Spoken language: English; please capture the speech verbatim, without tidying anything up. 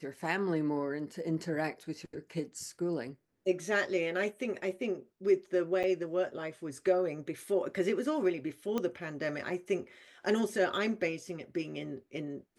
your family more and to interact with your kids' schooling. Exactly. And I think I think with the way the work life was going before, because it was all really before the pandemic, I think, and also I'm basing it being in in